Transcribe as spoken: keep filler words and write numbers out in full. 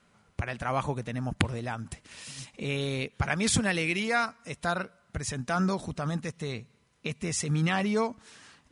para el trabajo que tenemos por delante. Eh, para mí es una alegría estar presentando justamente este, este seminario